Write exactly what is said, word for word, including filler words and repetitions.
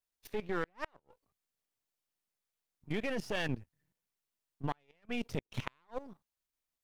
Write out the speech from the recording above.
figure it out. You're going to send Miami to Cal?